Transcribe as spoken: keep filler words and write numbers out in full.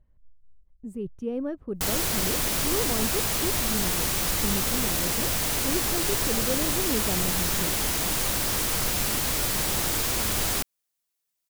যেতিয়াই মই ফুটবল খেলোঁ মোৰ মনটো খুব ভাল লাগে। এনেকুৱা লাগে যে এই খেলটো খেলিবলৈহে মোৰ জন্ম হৈছিল।